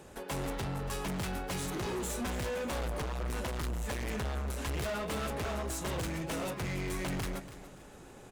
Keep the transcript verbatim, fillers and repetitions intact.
Грустные аккорды финал, я обыграл свой допил.